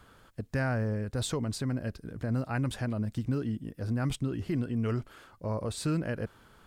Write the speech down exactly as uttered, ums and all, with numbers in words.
at der, der så man simpelthen, at blandt andet ejendomshandlerne gik ned i, altså nærmest ned i, helt ned i nul, og, og siden at, at